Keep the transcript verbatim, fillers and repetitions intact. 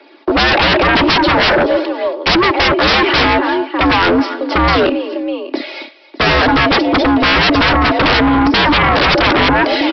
Everything I have belongs to me.